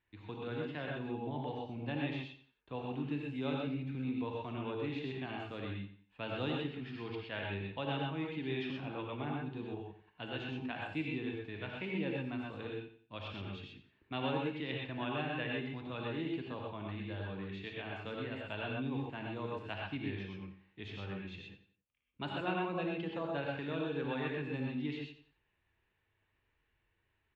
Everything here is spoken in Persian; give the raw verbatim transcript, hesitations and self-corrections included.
خودداری کرده و ما با خوندنش تا حدود زیادی میتونیم با خانواده شیخ انصاری، فضایی که توش رشد کرده، آدم‌هایی که بهشون علاقه‌مند بوده و ازشون تأثیر گرفته و خیلی از این مسائل آشنا بشیم. مواردی که احتمالاً در یک مطالعه کتابخوانه‌ای درباره شیخ انصاری از قلم می‌افتند یا به سختی بهشون اشاره میشه. مثلا ما در این کتاب در خلال روایت زندگیش